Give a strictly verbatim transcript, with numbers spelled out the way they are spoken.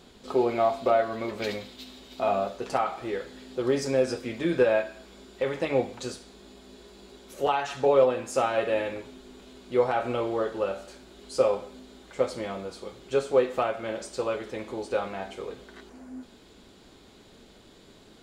cooling off by removing uh, the top here. The reason is if you do that, everything will just flash boil inside and you'll have no wort left. So trust me on this one. Just wait five minutes till everything cools down naturally.